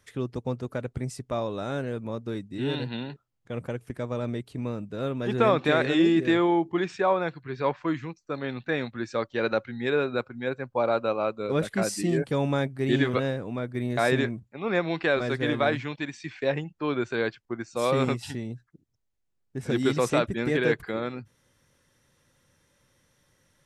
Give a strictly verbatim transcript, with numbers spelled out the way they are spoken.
Acho que lutou contra o cara principal lá, né? Mó doideira. Uhum. Que era um cara que ficava lá meio que mandando, mas eu Então, lembro que tem a- aí eu nem e tem deu. o policial, né? Que o policial foi junto também, não tem? Um policial que era da primeira, da primeira temporada lá da, Eu da acho que sim, cadeia. que é um Ele magrinho, vai. né? Um magrinho Aí ele. assim, Eu não lembro como que era, só mais que ele vai velhinho. junto e ele se ferra em todas, tá ligado? Tipo, ele só. Sim, sim. Isso Aí o aí, ele pessoal sempre sabendo que ele tenta. é cano.